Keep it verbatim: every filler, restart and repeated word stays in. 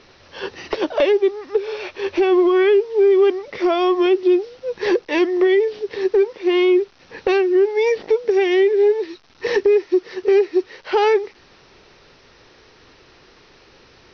I didn't have words. They wouldn't come. I just embraced the pain and released the pain and hug.